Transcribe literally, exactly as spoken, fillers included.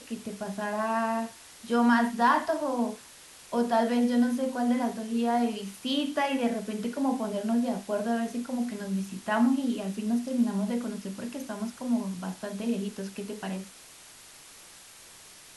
que te pasara yo más datos o, o tal vez yo no sé cuál de las dos iba de visita y de repente como ponernos de acuerdo a ver si como que nos visitamos y al fin nos terminamos de conocer porque estamos como bastante lejitos. ¿Qué te parece?